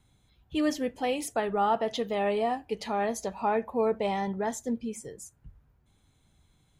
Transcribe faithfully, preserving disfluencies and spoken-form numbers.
He was replaced by Rob Echeverria, guitarist of hardcore band Rest in Pieces.